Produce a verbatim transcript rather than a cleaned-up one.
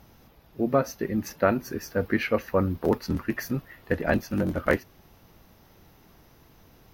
Oberste Instanz ist der Bischof von Bozen-Brixen, der die einzelnen Bereichs